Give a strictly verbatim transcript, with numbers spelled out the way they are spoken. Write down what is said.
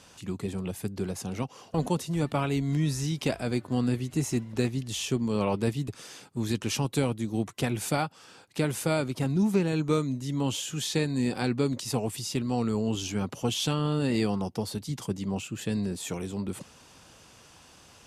l'occasion de la fête de la Saint-Jean. On continue à parler musique avec mon invité, c'est David Chaumont. Alors David, vous êtes le chanteur du groupe Kalfa. Kalfa avec un nouvel album, Dimanche sous chêne, album qui sort officiellement le onze juin prochain, et on entend ce titre, Dimanche sous chêne, sur les ondes de France.